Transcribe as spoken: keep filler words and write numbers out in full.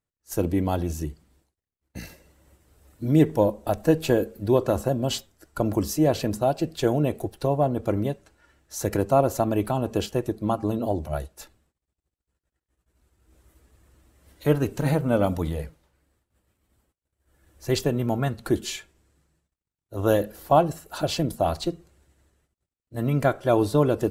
Serbi Malizi. Mirë, po atë që duhet ta them është këmbgulësia Shimthaqit që unë e kuptova nëpërmjet sekretares amerikane të shtetit Madeleine Albright. Erdhi tre herë në Rambuje, se ishte një moment kyç, dhe falth Hashim Thaqit në një nga klauzolat e